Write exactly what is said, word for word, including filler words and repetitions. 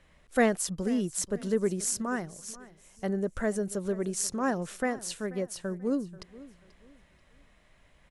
France bleeds, but Liberty smiles. And in the presence of Liberty's smile, France forgets her wound.